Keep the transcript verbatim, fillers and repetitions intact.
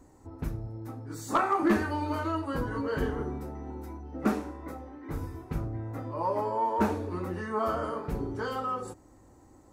Some people when I'm with you, baby, oh, and you are jealous.